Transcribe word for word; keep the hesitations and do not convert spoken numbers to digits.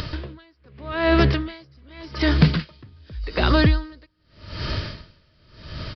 Мы с тобой в этом месте вместе. Ты говорил